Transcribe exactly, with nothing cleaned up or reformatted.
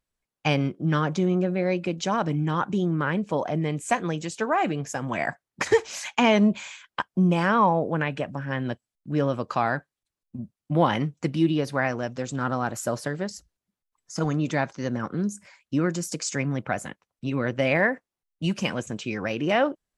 and not doing a very good job and not being mindful, and then suddenly just arriving somewhere. And now when I get behind the wheel of a car, one, the beauty is where I live, there's not a lot of cell service. So when you drive through the mountains, you are just extremely present. You are there. You can't listen to your radio.